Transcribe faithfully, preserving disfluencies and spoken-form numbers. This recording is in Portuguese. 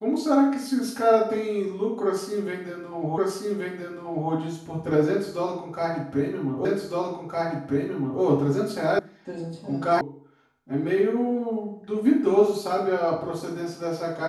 Como será que esses caras têm lucro assim vendendo lucro assim vendendo um rodízio por trezentos dólares com carne premium, mano? trezentos dólares com carne premium, mano? Ô, trezentos reais com carne. É meio duvidoso, sabe, a procedência dessa carne.